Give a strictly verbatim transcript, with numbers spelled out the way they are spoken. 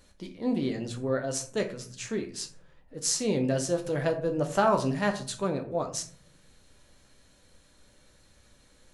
The Indians were as thick as the trees. It seemed as if there had been a thousand hatchets going at once.